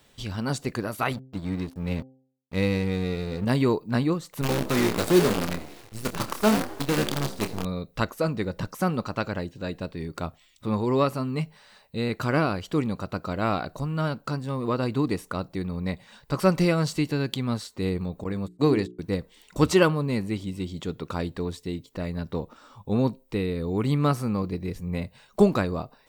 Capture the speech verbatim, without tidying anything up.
ぜひ話してくださいっていうですね、えー、内容、内容、質問というか、そういうのもね、実はたくさんいただきまして、そのたくさんというか、たくさんの方からいただいたというか、そのフォロワーさんね、えー、から一人の方からこんな感じの話題どうですかっていうのをね、たくさん提案していただきまして、もうこれもすごい嬉しくて、こちらもね、ぜひぜひちょっと回答していきたいなと思っておりますのでですね、今回は